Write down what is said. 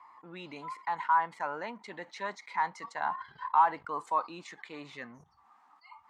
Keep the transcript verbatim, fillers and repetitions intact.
readings and hymns are linked to the church cantata article for each occasion.